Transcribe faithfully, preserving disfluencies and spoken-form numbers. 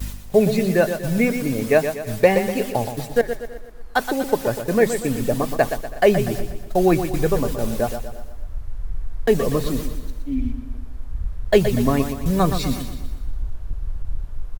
ꯍꯣꯡꯖꯤꯟꯗ ꯂꯦꯞꯂꯤꯉꯩꯗ ꯕꯦꯡꯛꯀꯤ ꯑꯣꯐꯤꯁꯔ ꯑꯇꯣꯞꯄ ꯀꯁꯇꯃꯔꯁꯤꯡꯒꯤꯗꯃꯛꯇ ꯑꯩꯒꯤ ꯊꯑꯣꯏꯈꯤꯗꯕ ꯃꯇꯝꯗ ꯑꯩꯕꯨ ꯑꯃꯁꯨꯡ ꯑꯩꯒꯤ ꯃꯥꯏ ꯉꯥꯡꯁꯤꯟꯈꯤ꯫